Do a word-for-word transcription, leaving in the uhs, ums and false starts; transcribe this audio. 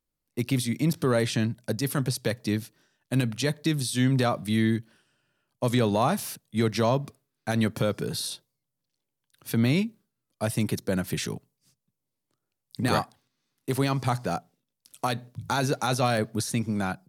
It gives you inspiration, a different perspective, an objective, zoomed out view of your life, your job, and your purpose. For me, I think it's beneficial. Now, right. if we unpack that, I as as I was thinking that